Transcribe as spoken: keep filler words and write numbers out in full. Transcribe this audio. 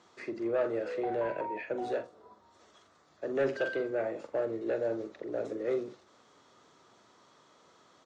في ديوان أخينا أبي حمزة أن نلتقي مع إخوان لنا من طلاب العلم